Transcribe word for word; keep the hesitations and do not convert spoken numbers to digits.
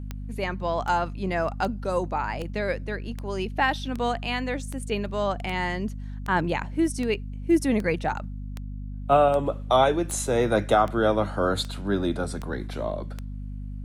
example of, you know, a go buy. They're they're equally fashionable and they're sustainable. And um, yeah, who's doing who's doing a great job? Um, I would say that Gabriella Hearst really does a great job.